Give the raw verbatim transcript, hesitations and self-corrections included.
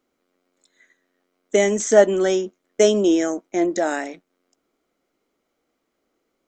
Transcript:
Then suddenly they kneel and die.